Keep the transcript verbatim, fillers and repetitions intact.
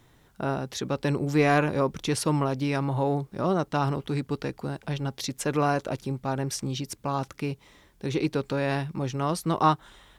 třeba ten úvěr, jo, protože jsou mladí a mohou jo, natáhnout tu hypotéku až na třicet let a tím pádem snížit splátky. Takže i toto je možnost. No a